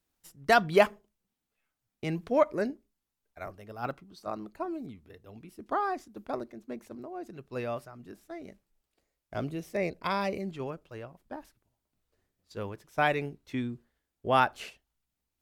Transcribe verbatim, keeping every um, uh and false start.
W in Portland. I don't think a lot of people saw them coming. You don't be surprised if the Pelicans make some noise in the playoffs. I'm just saying. I'm just saying I enjoy playoff basketball. So it's exciting to watch